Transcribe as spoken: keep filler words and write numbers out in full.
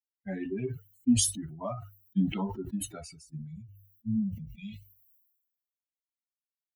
un élève, fils du roi, d'une tentative d'assassinat, inhumé